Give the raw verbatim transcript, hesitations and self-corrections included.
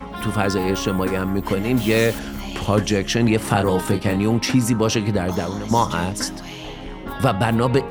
تو فضای اجتماعی هم میکنیم یه پروجکشن، یه فرافکنی اون چیزی باشه که در درون ما هست و بنا به